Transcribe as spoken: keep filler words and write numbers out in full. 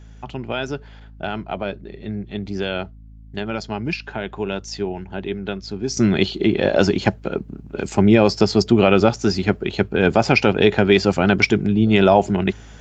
Art und Weise, ähm, aber in, in dieser, nennen wir das mal Mischkalkulation, halt eben dann zu wissen, ich, ich also ich habe äh, von mir aus das, was du gerade sagst, ist, ich habe ich hab äh, Wasserstoff-L K Ws auf einer bestimmten Linie laufen und ich